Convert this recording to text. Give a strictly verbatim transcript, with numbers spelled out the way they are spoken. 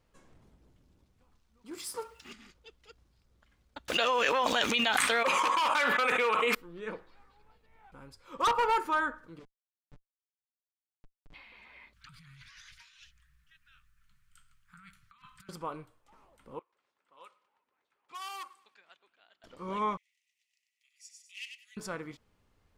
You just like... No, it won't let me not throw. I'm running away from you. Times. Oh, I'm on fire! Okay. How do we... Oh, there's a button. Boat. Boat. Boat! Oh god, oh god. I don't uh, like it. Inside of each...